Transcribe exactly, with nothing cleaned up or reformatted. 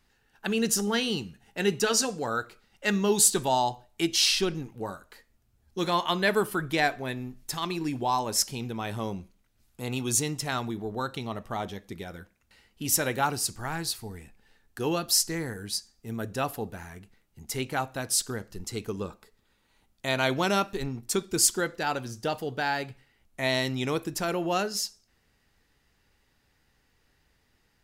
I mean, it's lame and it doesn't work. And most of all, it shouldn't work. Look, I'll, I'll never forget when Tommy Lee Wallace came to my home and he was in town. We were working on a project together. He said, I got a surprise for you. Go upstairs in my duffel bag and take out that script and take a look. And I went up and took the script out of his duffel bag. And you know what the title was?